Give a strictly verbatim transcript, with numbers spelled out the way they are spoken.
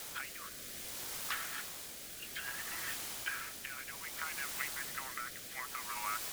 How you doing? I know we kind of, we've been going back and forth over the last